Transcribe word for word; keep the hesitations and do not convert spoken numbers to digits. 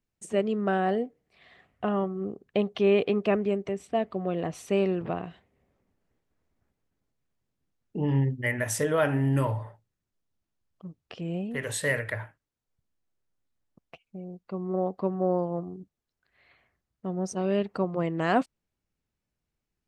Este animal, am, ¿en qué, en qué ambiente está? Como en la selva. Mm, En la selva no, Ok. pero cerca. eh, como, como, vamos a ver, como en África.